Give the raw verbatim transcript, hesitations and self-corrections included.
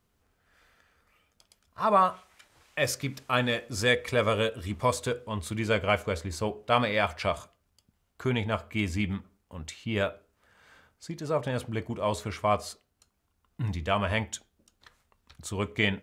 Aber es gibt eine sehr clevere Riposte und zu dieser greift Wesley So. Dame E acht Schach, König nach G sieben und hier sieht es auf den ersten Blick gut aus für Schwarz. Die Dame hängt, zurückgehen,